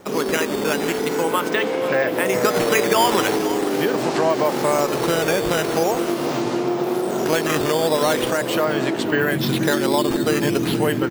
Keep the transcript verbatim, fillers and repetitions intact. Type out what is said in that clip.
Changes to that sixty-four Mustang, yeah. And he's got the clear to go on with it. Beautiful drive off uh, the turn there, turn four. Glenn using all the racetrack, showing his experience, is carrying a lot of speed into the sweep.